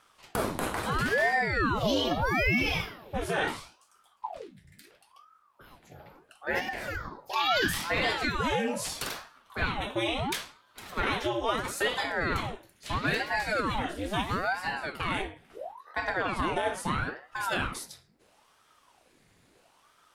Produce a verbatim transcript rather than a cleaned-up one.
Next.